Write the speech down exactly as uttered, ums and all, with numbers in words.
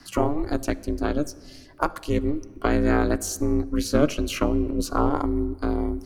Strong äh, Tag Team Titles abgeben bei der letzten Resurgence Show in den U S A am äh,